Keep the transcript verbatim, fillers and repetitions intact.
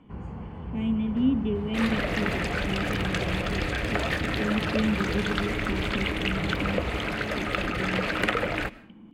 Finally, they went back to the car and experiencing the visible process in the